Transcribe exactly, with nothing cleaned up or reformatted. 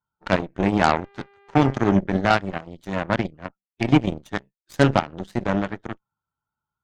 Fa i play-out contro il Bellaria Igea Marina e li vince salvandosi dalla retrocessione.